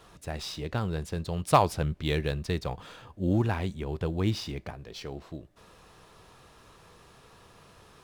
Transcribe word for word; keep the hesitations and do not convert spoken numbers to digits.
在斜杠人生中造成别人这种无来由的威胁感的修复。